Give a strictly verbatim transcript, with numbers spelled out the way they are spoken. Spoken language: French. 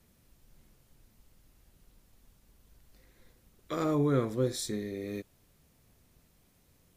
Ah ouais, en vrai, c'est...